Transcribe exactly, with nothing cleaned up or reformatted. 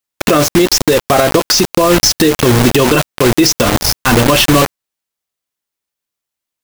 transmits the paradoxical state of the geographical distance and emotional